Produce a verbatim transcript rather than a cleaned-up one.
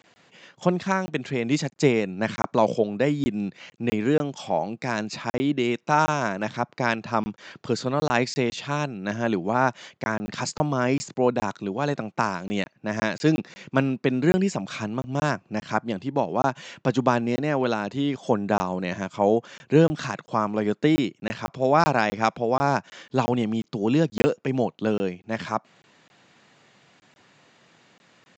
ค่อนข้างเป็น trend ที่ชัดเจนนะครับเราคงได้ยินในเรื่องของการใช้ data นะครับการทำ personalization นะฮะหรือว่าการ customize product หรือว่าอะไรต่างๆเนี่ยนะฮะซึ่งมันเป็นเรื่องที่สำคัญมากๆนะครับอย่างที่บอกว่าปัจจุบันนี้เนี่ยเวลาที่คนเราเนี่ยฮะเขาเริ่มขาดความ loyalty นะครับเพราะว่าอะไรครับเพราะว่าเราเนี่ยมีตัวเลือกเยอะไปหมดเลยนะครับ